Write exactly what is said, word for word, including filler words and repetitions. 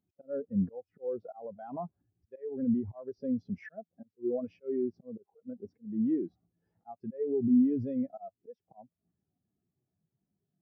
Center in Gulf Shores, Alabama. Today we're going to be harvesting some shrimp, and so we want to show you some of the equipment that's going to be used. Now today we'll be using a fish pump